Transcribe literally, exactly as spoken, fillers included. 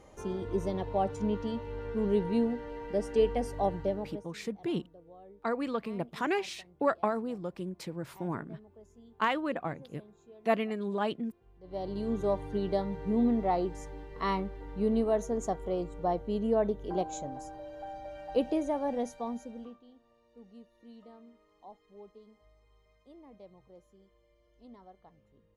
is an opportunity to review the status of democracy. People should be. Are we looking to punish or are we looking to reform? I would argue that an enlightened the values of freedom, human rights, and universal suffrage by periodic elections. It is our responsibility to give freedom of voting in a democracy in our country.